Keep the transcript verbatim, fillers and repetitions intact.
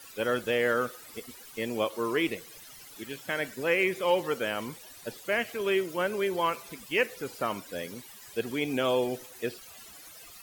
that are there in what we're reading. We just kind of glaze over them, especially when we want to get to something that we know is